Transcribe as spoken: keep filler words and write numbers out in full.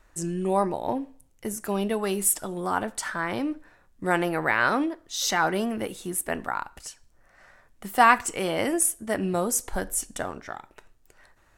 is normal is going to waste a lot of time running around shouting that he's been robbed. The fact is that most puts don't drop.